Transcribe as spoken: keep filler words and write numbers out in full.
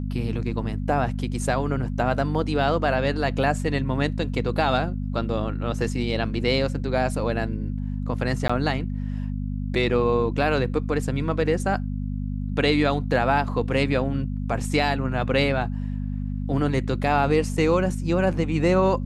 que lo que comentaba es que quizá uno no estaba tan motivado para ver la clase en el momento en que tocaba, cuando no sé si eran videos en tu caso o eran conferencias online, pero claro, después por esa misma pereza, previo a un trabajo, previo a un parcial, una prueba, uno le tocaba verse horas y horas de video